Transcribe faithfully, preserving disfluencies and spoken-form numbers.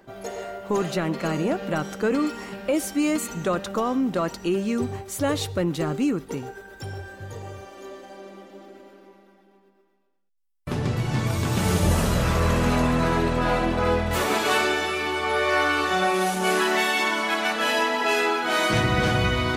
ਹੋਰ ਜਾਣਕਾਰੀਆਂ ਪ੍ਰਾਪਤ ਕਰੋ S B S dot com dot A you slash Punjabi ਉੱਤੇ।